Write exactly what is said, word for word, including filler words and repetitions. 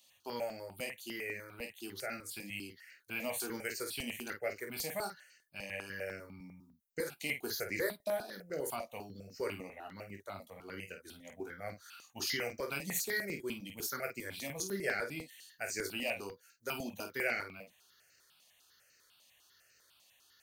con vecchie, vecchie usanze di, delle nostre conversazioni fino a qualche mese fa. Eh, perché questa diretta? Abbiamo fatto un fuori programma, ogni tanto nella vita bisogna pure, no? Uscire un po' dagli schemi, quindi questa mattina ci siamo svegliati, anzi ha svegliato Davud a Teheran